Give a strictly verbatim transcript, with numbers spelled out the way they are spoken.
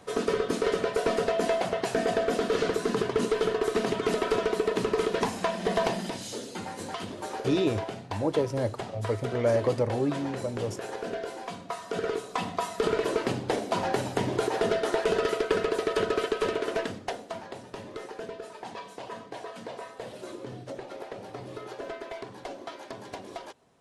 Sí, muchas escenas, como por ejemplo la de Coto Rui cuando se-